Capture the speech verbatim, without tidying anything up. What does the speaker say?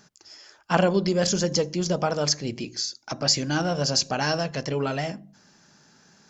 Ha rebut diversos adjectius de part dels crítics: apassionada, desesperada, que treu l'alè.